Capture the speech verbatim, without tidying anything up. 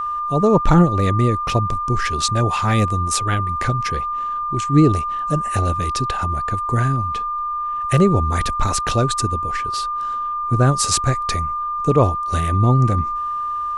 although apparently a mere clump of bushes no higher than the surrounding country, was really an elevated hummock of ground. Anyone might have passed close to the bushes, without suspecting that aught lay among them.